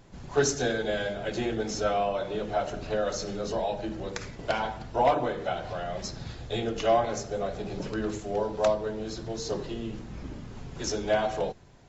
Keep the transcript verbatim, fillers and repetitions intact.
Kristen and Idina Menzel and Neil Patrick Harris, I mean, those are all people with back, Broadway backgrounds. And, you know, John has been, I think, in three or four Broadway musicals, so he is a natural.